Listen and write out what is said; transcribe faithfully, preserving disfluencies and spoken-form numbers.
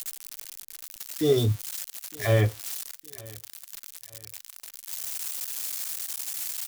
Sim, é.